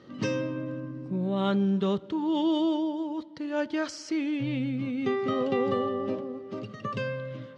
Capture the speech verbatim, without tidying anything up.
Cuando tú te hayas ido,